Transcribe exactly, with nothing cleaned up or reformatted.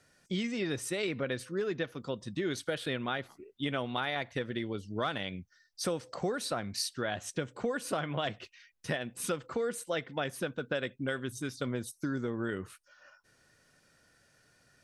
easy to say, but it's really difficult to do, especially in my, you know, my activity was running. So of course I'm stressed. Of course I'm like tense. Of course, like my sympathetic nervous system is through the roof.